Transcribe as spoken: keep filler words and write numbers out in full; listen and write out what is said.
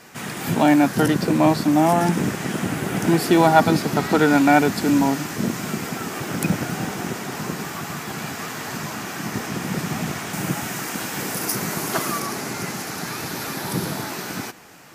Flying at thirty-two miles an hour. Let me see what happens if I put it in attitude mode.